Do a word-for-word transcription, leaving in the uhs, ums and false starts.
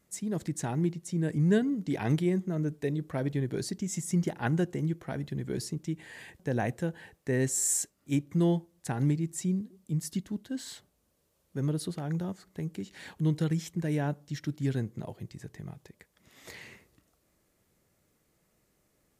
ziehen auf die ZahnmedizinerInnen, die Angehenden an der Danube Private University. Sie sind ja an der Danube Private University der Leiter des Ethno-Zahnmedizin-Institutes, wenn man das so sagen darf, denke ich, und unterrichten da ja die Studierenden auch in dieser Thematik.